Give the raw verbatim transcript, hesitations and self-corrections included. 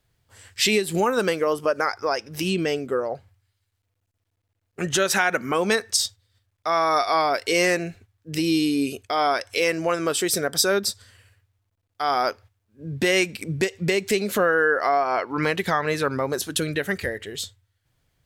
She is one of the main girls, but not like the main girl. Just had a moment uh, uh, in the uh, in one of the most recent episodes. Uh, big, big, big thing for uh, romantic comedies are moments between different characters.